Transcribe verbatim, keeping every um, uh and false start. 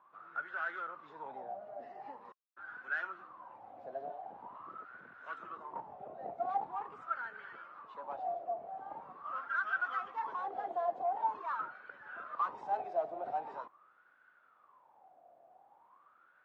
अभी तो आगे और पीछे तो हो नहीं रहा। बुलाए मुझे, चला गया। और कुछ बताओ। वोट किसको डालने आए? शहबाज। आप बताइए क्या खान का साथ छोड़ रहे हैं या पाकिस्तान के साथ हूँ मैं? खान के साथ।